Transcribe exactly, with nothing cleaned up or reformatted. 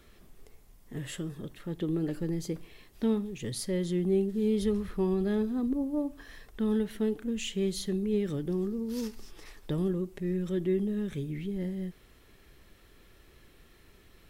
Autrefois, tout le monde la connaissait. Dans je sais une église au fond d'un hameau, dont le fin clocher se mire dans l'eau, dans l'eau pure d'une rivière.